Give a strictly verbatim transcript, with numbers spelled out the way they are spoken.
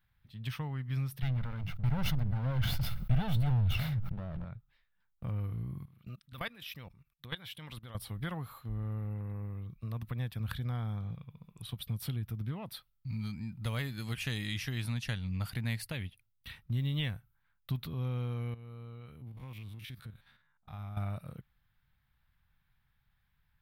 эти дешевые бизнес-тренеры раньше. Берешь и добиваешься. Берешь, делаешь. Да, да. Давай начнем. Давай начнем разбираться. Во-первых, надо понять, а нахрена, собственно, целей-то добиваться? Давай вообще еще изначально, нахрена их ставить? Не-не-не. Тут вопрос же звучит как... А